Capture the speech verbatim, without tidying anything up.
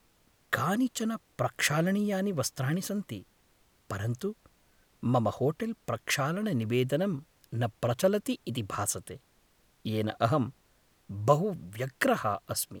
कानिचन प्रक्षालनीयानि वस्त्राणि सन्ति, परन्तु मम होटेल् प्रक्षालननिवेदनं न प्रचलति इति भासते, येन अहं बहु व्यग्रः अस्मि।